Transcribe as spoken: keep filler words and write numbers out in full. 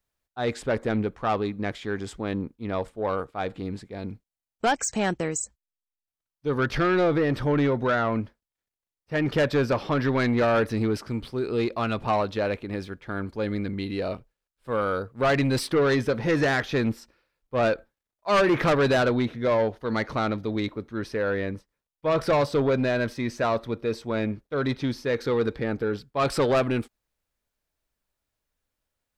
I expect them to probably next year just win, you know, four or five games again. Bucks Panthers. The return of Antonio Brown, ten catches, one hundred one yards, and he was completely unapologetic in his return, blaming the media for writing the stories of his actions. But already covered that a week ago for my Clown of the Week with Bruce Arians. Bucks also win the N F C South with this win, thirty-two six over the Panthers. Bucks eleven and